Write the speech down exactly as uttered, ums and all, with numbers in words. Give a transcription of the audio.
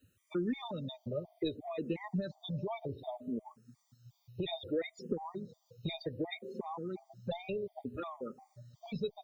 The real enigma is why Dan has enjoyed himself more. He has great stories, he has a great salary, fame, and power. He's at the